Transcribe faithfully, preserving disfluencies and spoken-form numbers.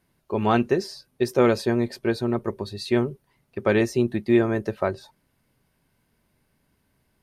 Como antes, esta oración expresa una proposición que parece intuitivamente falsa.